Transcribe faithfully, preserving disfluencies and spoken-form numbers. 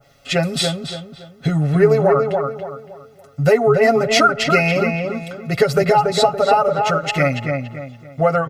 who really weren't. They were in the church game because they got something out of the church game. Whether